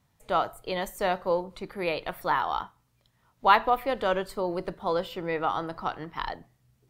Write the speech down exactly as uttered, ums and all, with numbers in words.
dots in a circle to create a flower. Wipe off your dodder tool with the polish remover on the cotton pad.